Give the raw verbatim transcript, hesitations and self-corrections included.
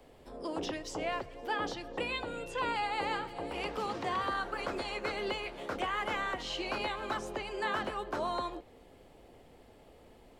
Лучше всех ваших принцев. И куда бы ни вели горящие мосты на любом